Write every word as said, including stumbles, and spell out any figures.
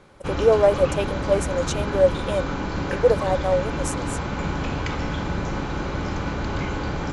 The ordeal rite had taken place in the chamber of the inn. They would have had no witnesses.